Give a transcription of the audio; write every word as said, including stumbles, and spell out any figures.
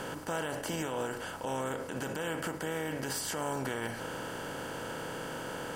Paratior, or the better prepared, the stronger.